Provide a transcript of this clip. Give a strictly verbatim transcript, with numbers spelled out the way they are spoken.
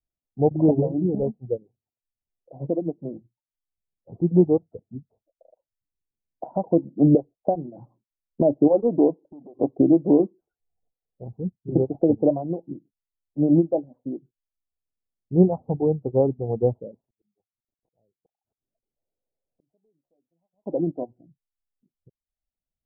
موب جواني ولا اسمه ده؟ هاخد الاثنين. اكيد له دوت اكيد. هاخد اللي استنى. ماشي، هو له دوت. اوكي له دوت. ماشي بس محتاج الكلام عنه. مين مين ده الهشير؟ مين احسن بوينت جارد مدافع؟ هاخد امين تومسون.